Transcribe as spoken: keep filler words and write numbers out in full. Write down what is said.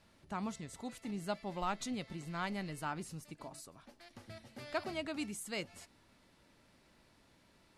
tamošnjoj skupštini za povlačenje priznanja nezavisnosti Kosova. Kako njega vidi svet?